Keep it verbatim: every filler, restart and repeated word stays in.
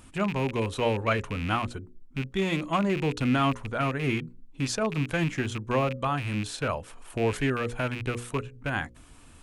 Jumbo goes all right when mounted, but being unable to mount without aid, he seldom ventures abroad by himself for fear of having to foot it back.